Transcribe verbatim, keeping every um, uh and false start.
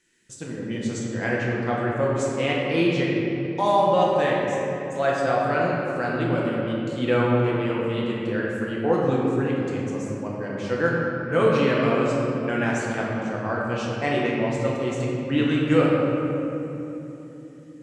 System, your immune system, your energy, recovery, focus, and aging. All the things. It's lifestyle friendly, friendly whether you eat keto, paleo, vegan, dairy-free, or gluten-free. Contains less than one gram of sugar. No G M Os, no nasty chemicals or artificial anything, while still tasting really good.